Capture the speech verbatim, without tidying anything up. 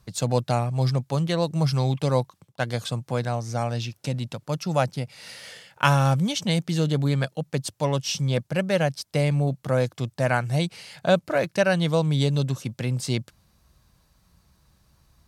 keď sobota, možno pondelok, možno útorok, tak jak som povedal, záleží, kedy to počúvate. A v dnešnej epizóde budeme opäť spoločne preberať tému projektu Terran. Hej, projekt Terran je veľmi jednoduchý princíp.